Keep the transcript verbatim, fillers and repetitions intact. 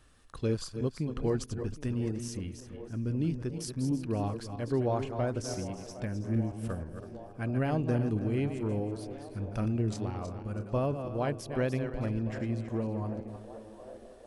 Cliffs looking towards the Bithynian Sea, and beneath it smooth rocks, ever washed by the sea, stand rooted firm. And around them the wave rolls and thunders loud, but above, wide-spreading plane trees grow on